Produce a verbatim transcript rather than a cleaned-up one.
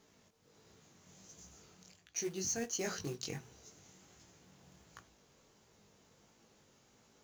чудеса техники